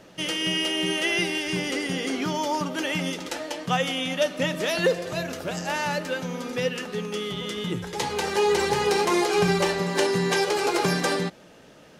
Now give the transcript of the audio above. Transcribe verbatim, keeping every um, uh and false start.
Yurduni gayret efel verfedin merdini